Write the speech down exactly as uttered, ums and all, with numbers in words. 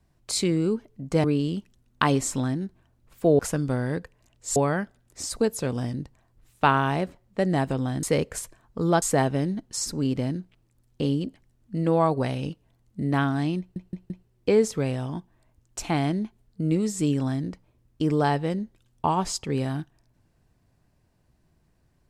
two, Denmark, three, Iceland, four, Luxembourg, four, Switzerland, five, the Netherlands, six, Luxembourg, seven, Sweden, eight, Norway, nine, Israel, ten, New Zealand, eleven, Austria,